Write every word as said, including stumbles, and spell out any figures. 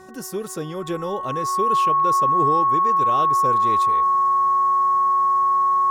વિવિધ સૂર સંયોજનો અને સૂર શબ્દસમૂહો વિવિધ રાગ સર્જે છે.